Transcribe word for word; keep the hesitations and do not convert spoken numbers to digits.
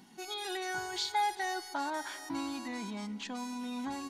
你留下的疤，你的眼中明暗